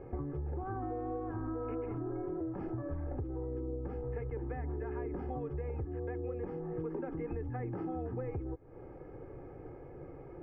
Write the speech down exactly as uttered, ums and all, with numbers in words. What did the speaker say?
Take it back to high school days, back when it was stuck in this high school wave.